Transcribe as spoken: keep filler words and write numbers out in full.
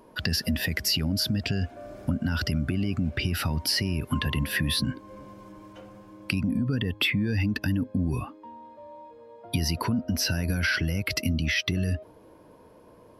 das Infektionsmittel und nach dem billigen P V C unter den Füßen. Gegenüber der Tür hängt eine Uhr. Ihr Sekundenzeiger schlägt in die Stille